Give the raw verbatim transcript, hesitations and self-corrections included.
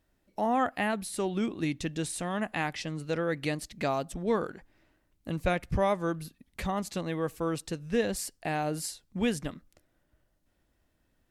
are absolutely to discern actions that are against God's word. In fact, Proverbs constantly refers to this as wisdom.